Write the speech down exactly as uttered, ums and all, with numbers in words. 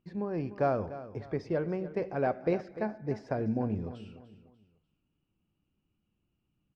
Turismo dedicado especialmente a la pesca de salmónidos.